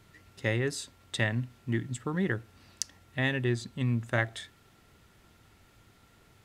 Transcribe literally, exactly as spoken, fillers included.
K is ten newtons per meter. And it is, in fact,